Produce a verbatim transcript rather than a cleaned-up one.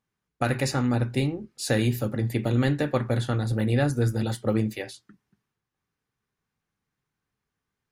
Parque San Martín se hizo principalmente por personas venidas desde las provincias.